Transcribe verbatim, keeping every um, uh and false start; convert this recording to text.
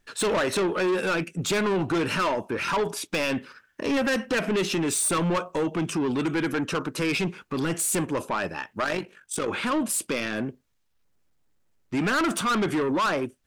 So, all right, so uh, like general good health, the health span, you know, that definition is somewhat open to a little bit of interpretation, but let's simplify that, right? So health span, the amount of time of your life